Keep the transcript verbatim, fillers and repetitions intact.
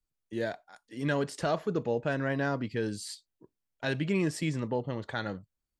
Yeah, you know, it's tough with the bullpen right now because at the beginning of the season, the bullpen was kind of